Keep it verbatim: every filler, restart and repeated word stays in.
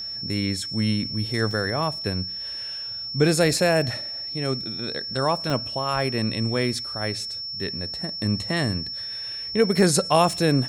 These we, we hear very often. But as I said, you know, they're often applied in, in ways Christ didn't intend. You know, because often